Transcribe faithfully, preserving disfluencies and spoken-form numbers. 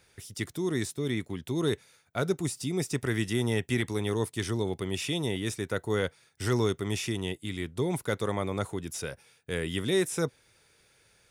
архитектуры, истории и культуры о допустимости проведения перепланировки жилого помещения, если такое жилое помещение или дом, в котором оно находится, является